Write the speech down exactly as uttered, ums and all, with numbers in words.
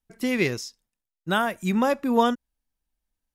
Octavius. Now, you might be wondering,